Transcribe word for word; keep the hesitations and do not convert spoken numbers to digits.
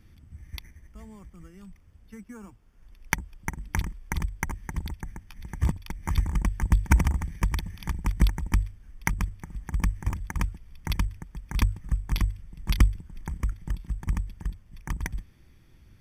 Tam ortadayım. Çekiyorum.